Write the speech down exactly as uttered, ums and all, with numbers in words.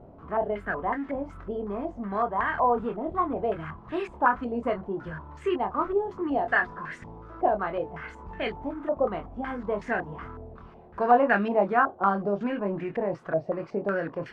A restaurantes, cines, moda o llenar la nevera. Es fácil y sencillo, sin agobios ni atascos. Camaretas, el centro comercial de Soria. Covaleda mira ya al dos mil veintitrés tras el éxito del que